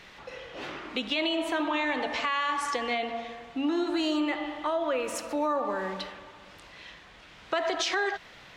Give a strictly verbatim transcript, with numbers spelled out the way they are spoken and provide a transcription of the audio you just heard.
Beginning somewhere in the past and then moving always forward. But the church